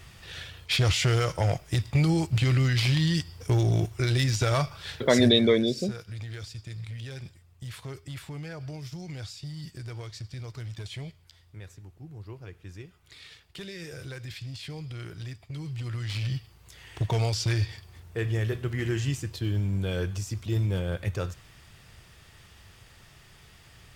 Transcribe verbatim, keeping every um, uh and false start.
Chercheur en ethnobiologie au LESA, l'Université de Guyane. Yves Fouemer, bonjour, merci d'avoir accepté notre invitation. Merci beaucoup, bonjour, avec plaisir. Quelle est la définition de l'ethnobiologie, pour commencer? Eh bien, l'ethnobiologie, c'est une euh, discipline euh, interdite.